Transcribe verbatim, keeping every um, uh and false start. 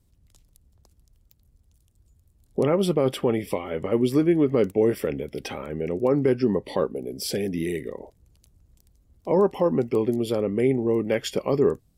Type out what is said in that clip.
When I was about twenty-five, I was living with my boyfriend at the time in a one-bedroom apartment in San Diego. Our apartment building was on a main road next to other